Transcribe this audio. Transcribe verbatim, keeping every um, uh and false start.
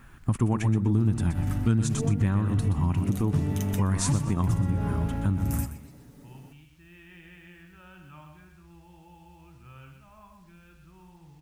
After watching the balloon attack, Ernest took me down into the heart of the building, where I slept the afternoon out and the night.